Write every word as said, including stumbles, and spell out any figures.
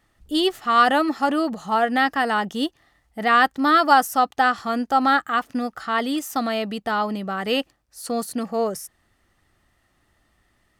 यी फारमहरू भर्नाका लागि रातमा वा सप्ताहन्तमा आफ्नो खाली समय बिताउनेबारे सोच्नुहोस्।